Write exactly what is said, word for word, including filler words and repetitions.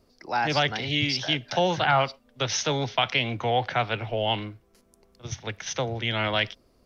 last he, like night. He he pulls out the still fucking gore covered horn. It's like still, you know, like